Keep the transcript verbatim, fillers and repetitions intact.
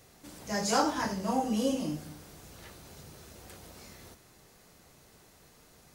That job had no meaning.